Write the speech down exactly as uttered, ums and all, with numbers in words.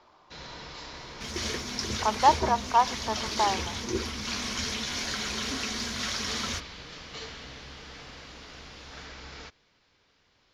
Когда ты расскажешь эту тайну?